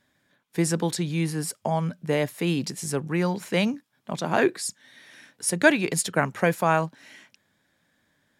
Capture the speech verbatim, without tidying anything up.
visible to users on their feed. This is a real thing, not a hoax. So go to your Instagram profile,